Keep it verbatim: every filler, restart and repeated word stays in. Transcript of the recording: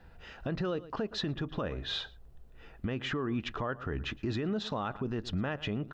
until it clicks into place. Make sure each cartridge is in the slot with its matching